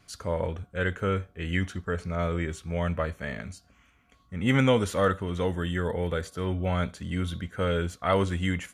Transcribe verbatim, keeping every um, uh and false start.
It's called Etika, a YouTube personality is mourned by fans. And even though this article is over a year old, I still want to use it because I was a huge